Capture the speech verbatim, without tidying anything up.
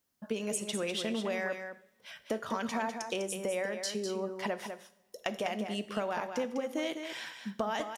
being a situation where the contract is there to kind of again be proactive with it, but